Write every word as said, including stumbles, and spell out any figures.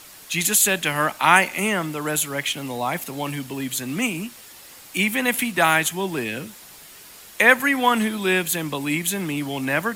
Jesus said to her, I am the resurrection and the life. The one who believes in me, even if he dies, will live. Everyone who lives and believes in me will never